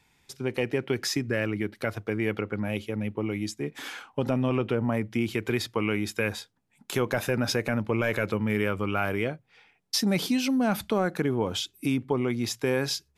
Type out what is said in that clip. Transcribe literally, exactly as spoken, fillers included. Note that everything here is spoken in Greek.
Στη δεκαετία του εξήντα έλεγε ότι κάθε παιδί έπρεπε να έχει ένα υπολογιστή, όταν όλο το εμ άι τι είχε τρεις υπολογιστές και ο καθένας έκανε πολλά εκατομμύρια δολάρια. Συνεχίζουμε αυτό ακριβώς. Οι υπολογιστές